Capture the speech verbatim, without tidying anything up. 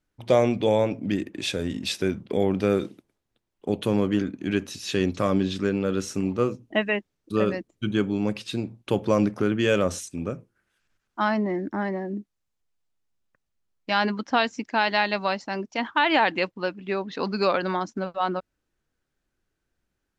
Hukuktan doğan bir şey. İşte orada otomobil üretici şeyin tamircilerin arasında Evet, da evet. stüdyo bulmak için toplandıkları bir yer aslında. Aynen, aynen. Yani bu tarz hikayelerle başlangıç. Yani her yerde yapılabiliyormuş. Onu gördüm aslında ben de.